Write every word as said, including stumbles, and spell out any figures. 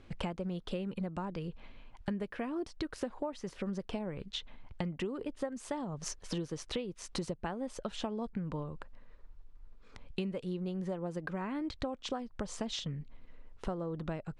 Academy came in a body, and the crowd took the horses from the carriage and drew it themselves through the streets to the palace of Charlottenburg. In the evening there was a grand torchlight procession, followed by a